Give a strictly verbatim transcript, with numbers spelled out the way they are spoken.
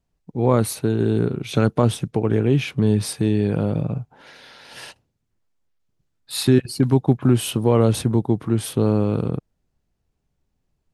Ouais, c'est, je dirais pas c'est pour les riches, mais c'est euh, c'est c'est beaucoup plus, voilà, c'est beaucoup plus. euh,